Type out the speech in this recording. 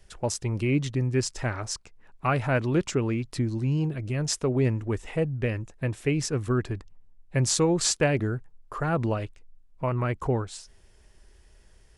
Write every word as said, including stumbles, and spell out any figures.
Whilst engaged in this task, I had literally to lean against the wind with head bent and face averted, and so stagger, crab-like, on my course.